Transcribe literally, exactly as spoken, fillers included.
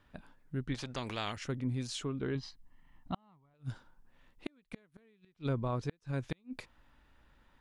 Yeah, repeated Danglars, shrugging his shoulders. Ah, well, he would care very little about it, I think.